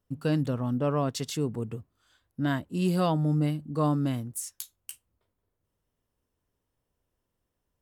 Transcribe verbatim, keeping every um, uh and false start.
nke ndọrọ ndọrọ ọchịchị obodo na ihe omume gọọmentị.